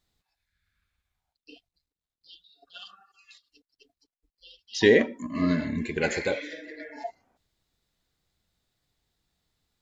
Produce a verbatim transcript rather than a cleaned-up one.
Sì, mm, anche grazie a te.